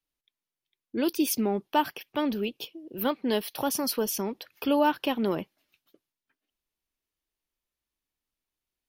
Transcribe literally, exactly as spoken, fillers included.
Lotissement Parc Pindwick, vingt-neuf, trois cent soixante Clohars-Carnoët